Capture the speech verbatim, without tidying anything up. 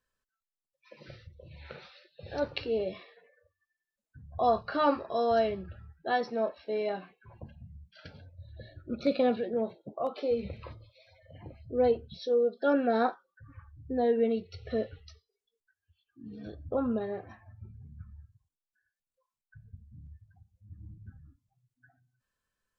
Okay. Oh, come on. That's not fair. I'm taking everything off. Okay. Right, so we've done that. Now we need to put... One minute.